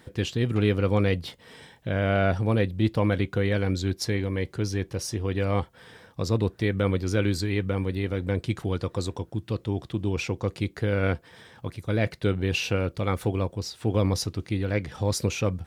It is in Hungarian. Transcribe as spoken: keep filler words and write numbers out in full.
És évről évre van egy, van egy brit-amerikai elemző cég, amely közzéteszi, hogy a, az adott évben, vagy az előző évben, vagy években kik voltak azok a kutatók, tudósok, akik, akik a legtöbb, és talán fogalmazhatok így a leghasznosabb